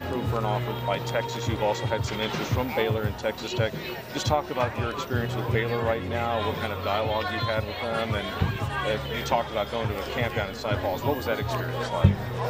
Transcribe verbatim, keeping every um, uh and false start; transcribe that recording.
For an offer by Texas. You've also had some interest from Baylor and Texas Tech. Just talk about your experience with Baylor right now, what kind of dialogue you've had with them, and uh, you talked about going to a camp down in Cy Falls. What was that experience like?